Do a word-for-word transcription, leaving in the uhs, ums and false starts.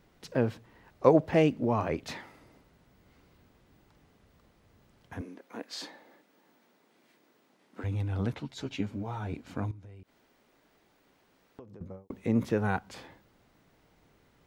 of opaque white. And let's bring in a little touch of white from the of the boat into that